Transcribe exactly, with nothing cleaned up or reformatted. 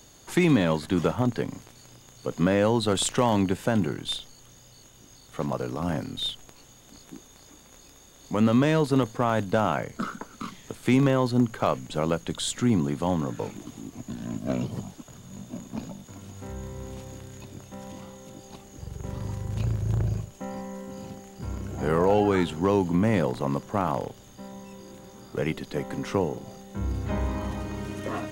Females do the hunting, but males are strong defenders from other lions. When the males in a pride die, the females and cubs are left extremely vulnerable. There are always rogue males on the prowl, ready to take control.